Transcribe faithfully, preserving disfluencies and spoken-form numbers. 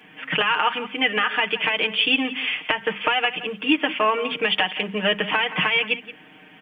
klar auch im Sinne der Nachhaltigkeit entschieden, dass das Feuerwerk in dieser Form nicht mehr stattfinden wird. Das heißt, heuer gibt